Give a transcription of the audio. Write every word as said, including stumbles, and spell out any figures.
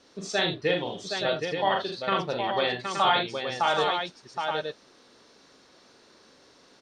Insane Demons that departed company when Sight decided